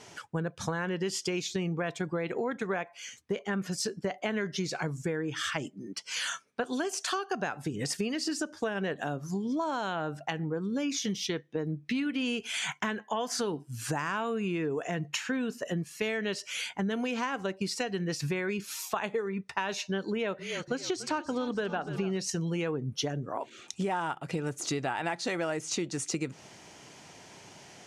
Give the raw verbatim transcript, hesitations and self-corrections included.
When a planet is stationing retrograde or direct, the emphasis, the energies are very heightened. But let's talk about Venus. Venus is a planet of love and relationship and beauty and also value and truth and fairness. And then we have, like you said, in this very fiery, passionate Leo. Leo let's Leo, just let's talk just a little bit about Venus and Leo in general. Yeah. Okay, let's do that. And actually I realized too, just to give